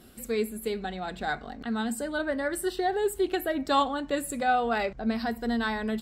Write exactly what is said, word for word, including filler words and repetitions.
ways to save money while traveling. I'm honestly a little bit nervous to share this because I don't want this to go away. But my husband and I are on a